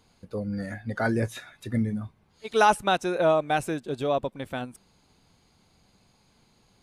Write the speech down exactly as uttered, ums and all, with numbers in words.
तो हमने निकाल लिया चिकन डिनर। एक लास्ट मैसेज जो आप अपने फैंस